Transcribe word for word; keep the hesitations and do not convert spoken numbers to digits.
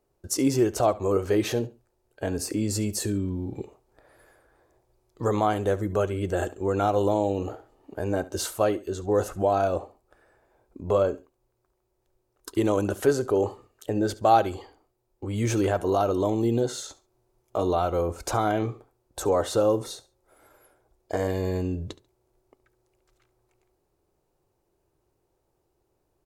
it's easy to talk motivation, and it's easy to remind everybody that we're not alone and that this fight is worthwhile. But, you know, in the physical, in this body, we usually have a lot of loneliness, a lot of time to ourselves, and